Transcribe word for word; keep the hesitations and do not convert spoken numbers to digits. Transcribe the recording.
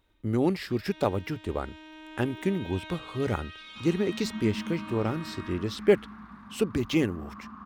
میون شُر چُھ توجہ دوان، امہ کنۍ گوس بہٕ حٲران ییٚلہ مےٚ أکس پیشکش دوران سٹیجس پیٹھ سُہ بے چین وُچھ۔